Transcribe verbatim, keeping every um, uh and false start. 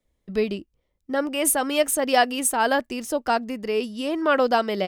ಬಿಡಿ, ನಮ್ಗೆ ಸಮಯಕ್ ಸರ್ಯಾಗಿ ಸಾಲ ತೀರ್ಸೋಕಾಗ್ದಿದ್ರೆ ಏನ್ ಮಾಡೋದಾಮೇಲೆ?